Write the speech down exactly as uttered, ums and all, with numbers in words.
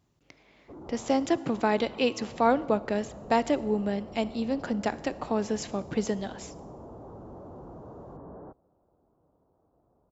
The centre provided aid to foreign workers, battered women, and even conducted courses for prisoners.